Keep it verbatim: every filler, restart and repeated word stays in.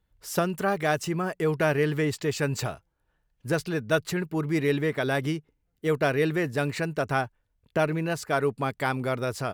सन्त्रागाछीमा एउटा railway station छ, जसले दक्षिणपूर्वी रेलवेका लागि एउटा रेलवे जङ्क्सन तथा टर्मिनसका रूपमा काम गर्दछ।